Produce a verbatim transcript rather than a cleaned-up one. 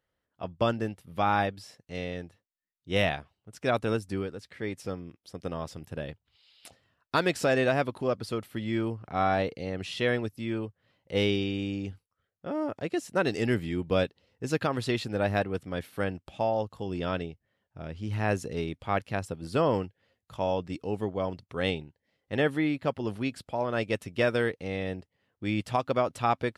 abundant vibes. And yeah, let's get out there. Let's do it. Let's create some something awesome today. I'm excited. I have a cool episode for you. I am sharing with you a, uh, I guess not an interview, but it's a conversation that I had with my friend Paul Colaianni. Uh, he has a podcast of his own called The Overwhelmed Brain. And every couple of weeks, Paul and I get together and we talk about topics